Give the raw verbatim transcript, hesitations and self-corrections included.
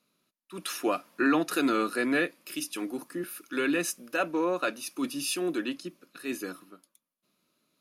Toutefois, l'entraîneur rennais Christian Gourcuff le laisse d'abord à disposition de l'équipe réserve.